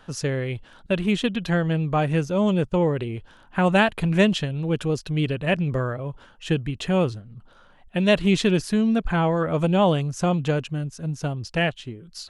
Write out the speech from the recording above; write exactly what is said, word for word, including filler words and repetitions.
necessary that he should determine by his own authority how that convention, which was to meet at Edinburgh, should be chosen, and that he should assume the power of annulling some judgments and some statutes.